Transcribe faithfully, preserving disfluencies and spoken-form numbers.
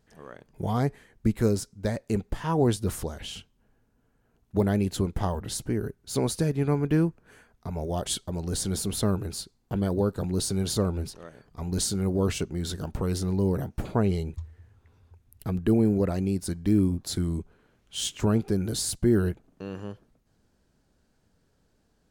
All right. Why? Because that empowers the flesh when I need to empower the spirit. So instead, you know what I'm going to do? I'm going to watch, I'm going to listen to some sermons. I'm at work, I'm listening to sermons. Right. I'm listening to worship music. I'm praising the Lord. I'm praying. I'm doing what I need to do to strengthen the spirit. Mm-hmm.